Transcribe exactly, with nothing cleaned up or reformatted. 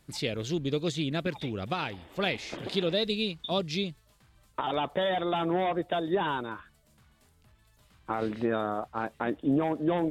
Pensiero, subito così, in apertura, vai, flash, a chi lo dedichi oggi? Alla Perla Nuova Italiana, al, uh, a, a, non, non,